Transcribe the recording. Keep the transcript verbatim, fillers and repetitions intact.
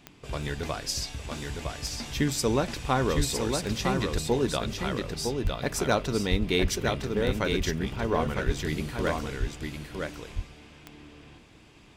on your device. On your device. Choose select pyro Choose source select and change it to Bulldog Pyros. Exit out to the main gauge Exit out to the verify that your new pyrometer is reading correctly. Is reading correctly.